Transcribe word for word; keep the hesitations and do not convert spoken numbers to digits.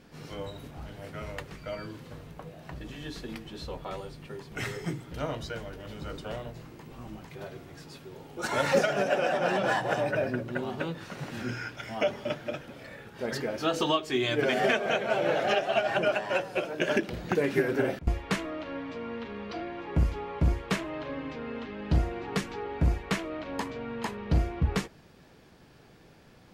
So I, I got a, got a root from it. Did you just say you just saw highlights of Tracy McGrady? No, I'm saying like when he was at Toronto. Oh my God, it makes us feel old. mm-hmm. Wow. Thanks, guys. Best of luck to you, Anthony. Yeah. Thank you, Anthony.